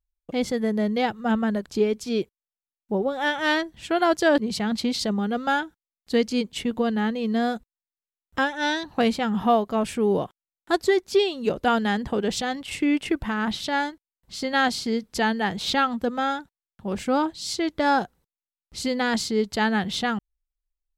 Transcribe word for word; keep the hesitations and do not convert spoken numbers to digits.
黑色的能量慢慢的接近。我问安安，说到这，你想起什么了吗？最近去过哪里呢？安安回想后告诉我，他最近有到南投的山区去爬山，是那时展览上的吗？我说是的，是那时展览上。